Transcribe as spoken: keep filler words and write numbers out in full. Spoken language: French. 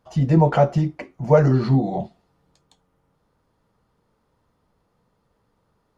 Le Parti démocratique voit le jour.